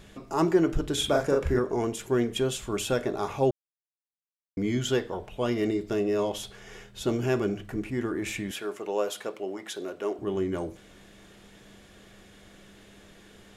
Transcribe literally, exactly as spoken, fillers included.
I'm going to put this back up here on screen just for a second. I hope music or play anything else. So I'm having computer issues here for the last couple of weeks and I don't really know